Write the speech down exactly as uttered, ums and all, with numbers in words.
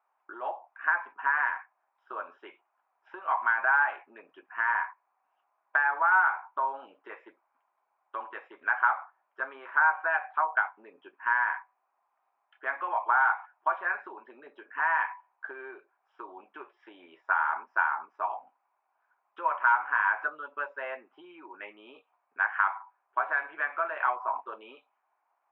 ลบห้าสิบห้าส่วนสิบซึ่งออกมาได้ หนึ่งจุดห้า แปลว่าตรงเจ็ดสิบตรงเจ็ดสิบนะครับจะมีค่า z เท่ากับ หนึ่งจุดห้า เพียงก็บอกว่าเพราะฉะนั้นศูนย์ถึง หนึ่งจุดห้า คือ ศูนย์จุดสี่สามสามสอง โจทย์ถามหาจำนวนเปอร์เซ็นต์ที่อยู่ในนี้นะครับเพราะฉะนั้นพี่แบงก์ก็เลยเอาสองตัวนี้